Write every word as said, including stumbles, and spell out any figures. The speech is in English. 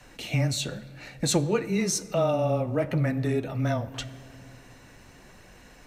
cancer. And so what is a recommended amount?